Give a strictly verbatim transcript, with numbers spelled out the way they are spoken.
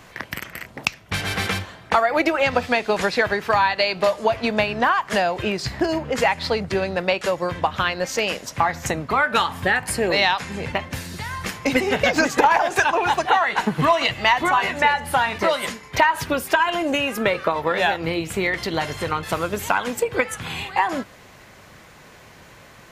All right, we do ambush makeovers here every Friday, but what you may not know is who is actually doing the makeover behind the scenes. Arsene Gorgoff, that's who. Yeah. He's a stylist at Louis Licari. Brilliant, mad Brilliant, scientist. mad scientist. Brilliant. Tasked with styling these makeovers, yeah. and he's here to let us in on some of his styling secrets. And